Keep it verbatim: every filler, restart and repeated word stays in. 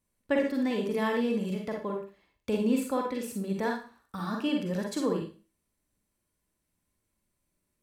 പ്പെടുത്തുന്ന എതിരാളിയെ നേരിട്ടപ്പോൾ ടെന്നീസ് കോർട്ടിൽ സ്മിത ആകെ വിറച്ചുപോയി.